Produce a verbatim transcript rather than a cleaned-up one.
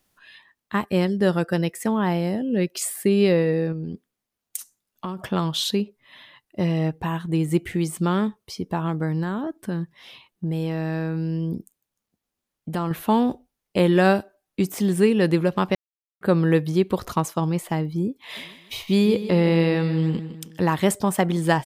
à elle, de reconnexion à elle, qui s'est euh, enclenchée euh, par des épuisements puis par un burn-out. Mais euh, dans le fond, elle a utilisé le développement personnel comme levier pour transformer sa vie. Puis euh, la responsabilisation